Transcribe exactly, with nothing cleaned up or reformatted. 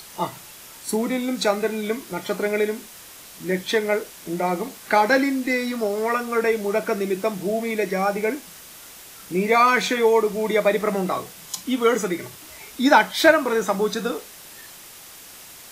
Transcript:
ആ സൂര്യനിലും ചന്ദ്രനിലും നക്ഷത്രങ്ങളിലും ലക്ഷ്യങ്ങൾ ഉണ്ടാകും. കടലിന്റെയും ഓളങ്ങളുടെയും മുഴക്ക നിമിത്തം ഭൂമിയിലെ ജാതികൾ നിരാശയോടുകൂടിയ പരിഭ്രമം ഉണ്ടാകും. ഈ വേർഡ് ശ്രദ്ധിക്കണം. ഇത് അക്ഷരം പ്രതി സംഭവിച്ചത്